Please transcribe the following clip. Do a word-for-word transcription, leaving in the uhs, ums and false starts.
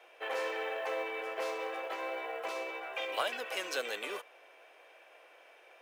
Line the pins on the new